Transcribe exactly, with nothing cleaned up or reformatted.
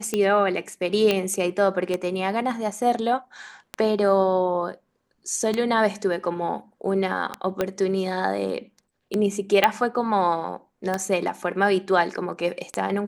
sido la experiencia y todo, porque tenía ganas de hacerlo, pero solo una vez tuve como una oportunidad de, y ni siquiera fue como, no sé, la forma habitual, como que estaba en un